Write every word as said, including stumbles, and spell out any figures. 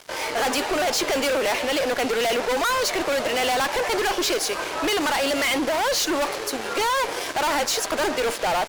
غادي يكونوا هادشي كنديروه لها حنا لانه كنديروا لها الكوماج كنكونوا درنا لها لاكريم كنديروا لها كلشي هادشي. مي المراه الا ما عندهاش الوقت كاع راه هادشي تقدر ديرو في دارها.